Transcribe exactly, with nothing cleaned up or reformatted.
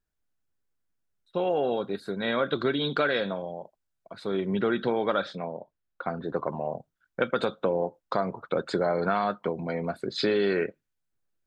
そうですね。割とグリーンカレーの、そういう緑唐辛子の感じとかも、やっぱちょっと韓国とは違うなと思いますし、